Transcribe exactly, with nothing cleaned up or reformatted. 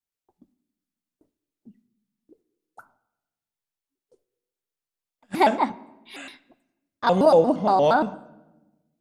Ông ủng hộ